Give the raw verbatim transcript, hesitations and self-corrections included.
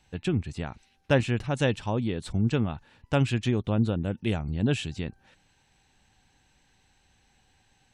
的政治家，但是他在朝野从政啊，当时只有短短的两年的时间。